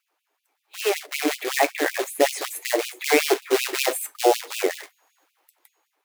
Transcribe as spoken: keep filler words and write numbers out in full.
He has been the Director of Social Studies during the previous school year.